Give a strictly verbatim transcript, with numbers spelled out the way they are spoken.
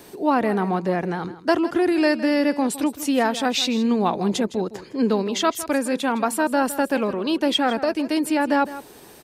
o arenă modernă. Dar lucrările de reconstrucție așa și nu au început. În două mii șaptesprezece, Ambasada Statelor Unite și-a arătat intenția de a